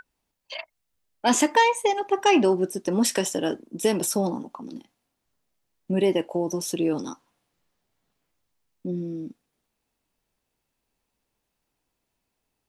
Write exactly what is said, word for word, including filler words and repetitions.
あ、社会性の高い動物ってもしかしたら全部そうなのかもね。群れで行動するような。うん。